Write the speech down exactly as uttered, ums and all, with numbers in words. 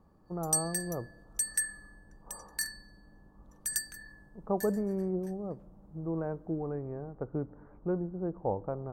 นะแบบเขาก็ดีเขาแบบดูแลกูอะไรอย่างเงี้ยแต่คือเรื่องนี้ก็เคยขอกันนะ